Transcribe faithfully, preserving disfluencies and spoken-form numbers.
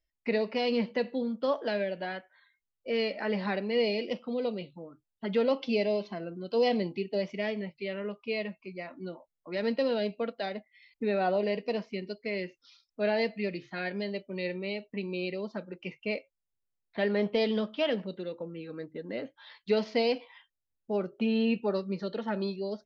Creo que en este punto, la verdad, eh, alejarme de él es como lo mejor. O sea, yo lo quiero, o sea, lo- no te voy a mentir, te voy a decir, ay, no es que ya no lo quiero, es que ya, no. Obviamente me va a importar y me va a doler, pero siento que es hora de priorizarme, de ponerme primero, o sea, porque es que realmente él no quiere un futuro conmigo, ¿me entiendes? Yo sé por ti, por mis otros amigos,